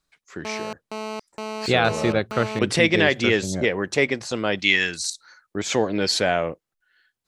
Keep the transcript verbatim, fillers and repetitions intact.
for sure. So, yeah, I see that crushing. But taking ideas, yeah, we're taking some ideas, we're sorting this out.